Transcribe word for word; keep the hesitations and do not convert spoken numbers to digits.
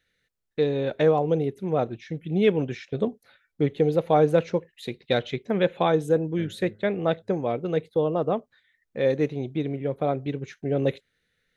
e, ev alma niyetim vardı. Çünkü niye bunu düşünüyordum? Ülkemizde faizler çok yüksekti gerçekten ve faizlerin bu Hı hı. yüksekken nakitim vardı. Nakit olan adam e, dediğim gibi bir milyon falan, bir buçuk milyon nakit